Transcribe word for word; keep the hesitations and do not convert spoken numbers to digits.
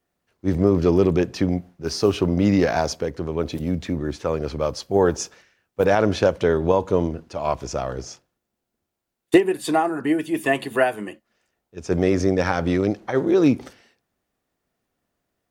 we've moved a little bit to the social media aspect of a bunch of YouTubers telling us about sports. But Adam Schefter, welcome to Office Hours. David, it's an honor to be with you. Thank you for having me. It's amazing to have you. And I really,